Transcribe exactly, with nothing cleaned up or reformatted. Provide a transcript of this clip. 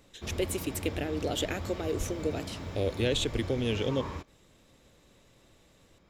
špecifické pravidlá, že ako majú fungovať. Ja ešte pripomínam, že ono